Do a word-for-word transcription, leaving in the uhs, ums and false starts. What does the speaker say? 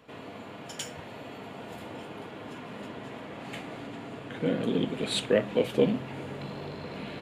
Okay, a little bit of scrap left on it.